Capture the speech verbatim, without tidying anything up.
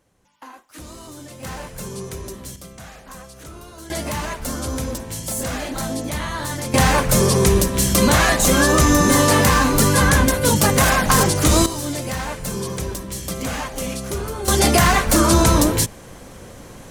Aku negaraku, aku negaraku, sememangnya negaraku, maju negaraku tanah tumpah darahku. Aku negaraku, di hatiku negaraku.